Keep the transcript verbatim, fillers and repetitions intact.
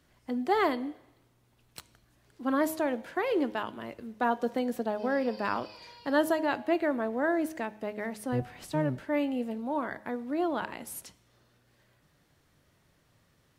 And then, when I started praying about my about the things that I worried about, and as I got bigger, my worries got bigger, so I started praying even more. I realized